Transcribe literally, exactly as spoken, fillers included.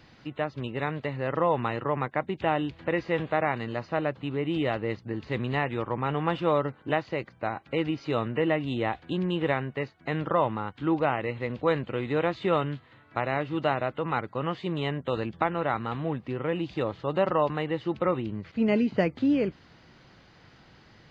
migrantes de Roma y Roma Capital presentarán en la Sala Tiberíades del Seminario Romano Mayor la sexta edición de la guía Inmigrantes en Roma, lugares de encuentro y de oración, para ayudar a tomar conocimiento del panorama multirreligioso de Roma y de su provincia. Finaliza aquí el